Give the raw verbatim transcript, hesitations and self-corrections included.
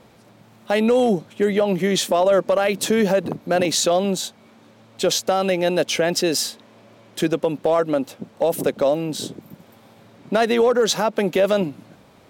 I know you're young Hugh's father, but I too had many sons, just standing in the trenches to the bombardment of the guns. Now the orders have been given,